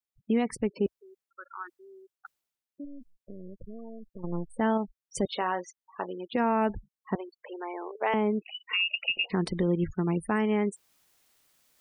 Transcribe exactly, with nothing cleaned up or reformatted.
new expectations put on me and my parents and myself, such as having a job, having to pay my own rent, accountability for my finance,